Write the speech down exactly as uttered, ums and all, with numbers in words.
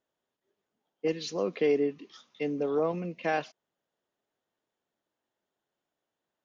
It is located in the Roman Catholic